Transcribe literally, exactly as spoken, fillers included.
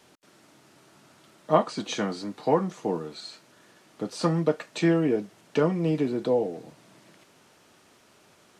Oxygen is important for us, but some bacteria don't need it at all.